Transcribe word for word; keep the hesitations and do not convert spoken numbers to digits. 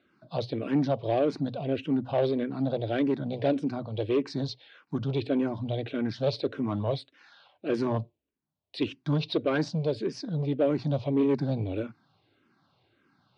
aus dem einen Job raus, mit einer Stunde Pause in den anderen reingeht und den ganzen Tag unterwegs ist, wo du dich dann ja auch um deine kleine Schwester kümmern musst. Also sich durchzubeißen, das ist irgendwie bei euch in der Familie drin, oder?